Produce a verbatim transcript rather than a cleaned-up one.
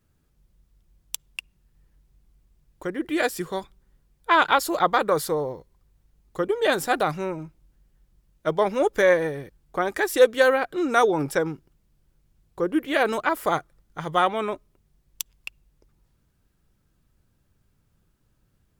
Kwadu dua si hɔ a aso aba dɔsɔɔ. Kwadu mmiɛnsa da ho. Ɛbɔ ho pɛɛ. Kwan kɛseɛ biara nna wɔn ntam. Kwadu dua no afa ahabammono.